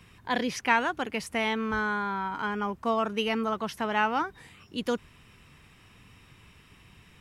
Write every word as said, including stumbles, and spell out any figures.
arriscada perquè estem en el cor, diguem, de la Costa Brava i tot